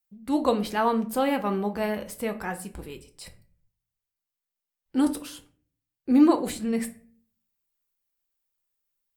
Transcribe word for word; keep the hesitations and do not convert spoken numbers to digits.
długo myślałam, co ja Wam mogę z tej okazji powiedzieć. No cóż, mimo usilnych